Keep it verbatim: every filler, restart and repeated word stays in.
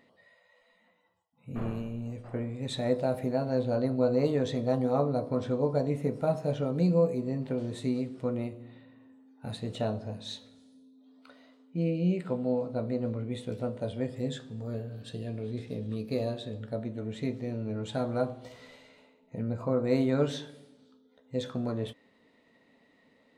Y porque saeta afilada es la lengua de ellos, engaño habla, con su boca dice paz a su amigo y dentro de sí pone asechanzas. Y como también hemos visto tantas veces, como el Señor nos dice en Miqueas, en el capítulo siete, donde nos habla, el mejor de ellos es como el espíritu.